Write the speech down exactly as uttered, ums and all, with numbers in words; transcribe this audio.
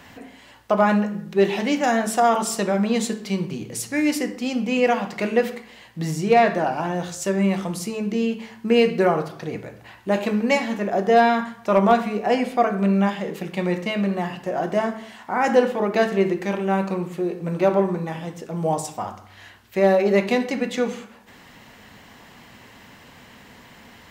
طبعا بالحديث عن صار السبعمية وستين دي، السبعمية وستين دي راح تكلفك بالزيادة عن السبعمية وخمسين دي مية دولار تقريبا، لكن من ناحية الأداء ترى ما في أي فرق من ناحية في الكاميرتين من ناحية الأداء، عدا الفروقات اللي ذكرنا لكم من قبل من ناحية المواصفات. فإذا كنت بتشوف